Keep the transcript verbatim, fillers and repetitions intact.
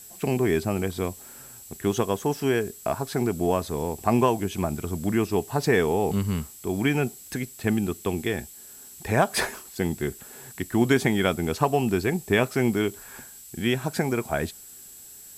정도 예산을 해서 교사가 소수의 학생들 모아서 방과 후 교실 만들어서 무료 수업 하세요. 음흠. 또 우리는 특히 재미있었던 게 대학생들, 교대생이라든가 사범대생, 대학생들이 학생들을 과외